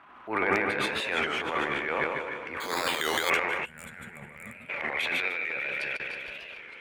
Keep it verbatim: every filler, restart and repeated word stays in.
Organitza sessions de supervisió i formació per als professionals amb el centre de lideratge.